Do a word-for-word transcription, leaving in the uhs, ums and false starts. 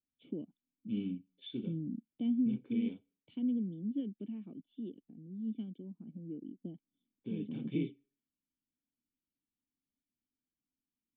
错。嗯，是的。嗯，但是那可以啊。他那个名字不太好记，反正印象中好像有一个。对，他可以。